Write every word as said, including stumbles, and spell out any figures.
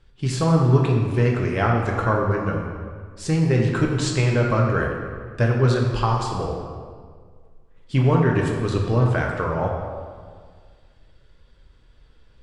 He saw him looking vaguely out of the car window, saying that he couldn't stand up under it, that it was impossible. He wondered if it was a bluff after all.